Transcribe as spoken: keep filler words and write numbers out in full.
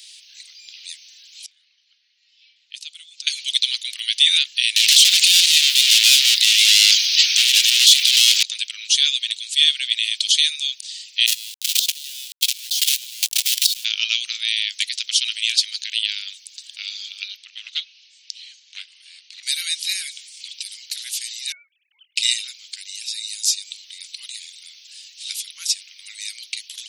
Esta pregunta es un poquito más comprometida. En el caso de que síntomas bastante pronunciados, viene con fiebre, viene tosiendo, eh, a la hora de, de que esta persona viniera sin mascarilla a, al propio local. Bueno, eh, primeramente nos tenemos que referir a que las mascarillas seguían siendo obligatorias en la, en la farmacia. No nos olvidemos que por lo